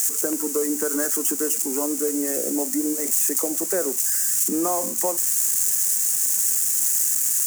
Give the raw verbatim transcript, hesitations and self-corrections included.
dostępu do internetu, czy też urządzeń mobilnych, czy komputerów. No, po...